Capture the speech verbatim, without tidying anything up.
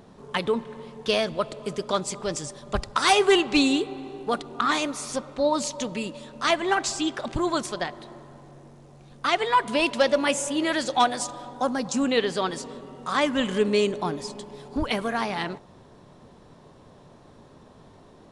I don't care what is the consequences, but I will be what I am supposed to be. I will not seek approvals for that. I will not wait whether my senior is honest or my junior is honest. I will remain honest, whoever I am.